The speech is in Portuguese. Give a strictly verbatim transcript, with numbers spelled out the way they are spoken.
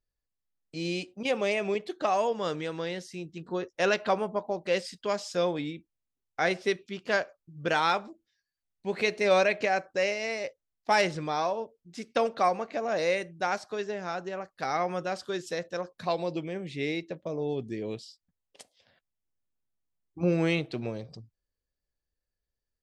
E minha mãe é muito calma. Minha mãe, assim, tem coisa. Ela é calma para qualquer situação. E aí você fica bravo, porque tem hora que até faz mal de tão calma que ela é. Dá as coisas erradas e ela calma, dá as coisas certas, ela calma do mesmo jeito. Falou, oh, Deus. Muito, muito.